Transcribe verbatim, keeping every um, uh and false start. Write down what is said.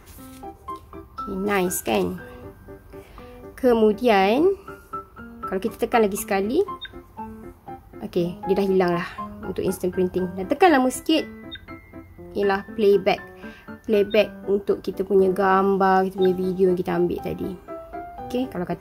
Okay, nice kan? Kemudian kalau kita tekan lagi sekali, okay, dia dah hilang lah untuk instant printing. Dan tekan lama sikit, ialah playback. Playback untuk kita punya gambar, kita punya video yang kita ambil tadi. Okay, kalau kata